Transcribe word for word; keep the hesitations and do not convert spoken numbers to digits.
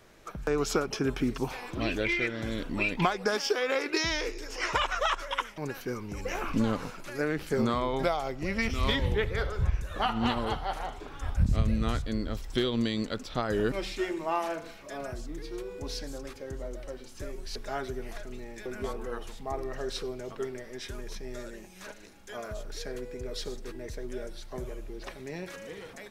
Hey, what's up to the people? Mike, that shirt ain't Mike. Mike, that shirt ain't it. I want to film you now. No. Let me film no. you. Dog, you need no. to film. No. I'm not in a filming attire. We're gonna stream live on uh, YouTube. We'll send a link to everybody to purchase tickets. The guys are gonna come in, we'll do a little model rehearsal, and they'll bring their instruments in and uh, set everything up so the next day we have, all we gotta do is come in.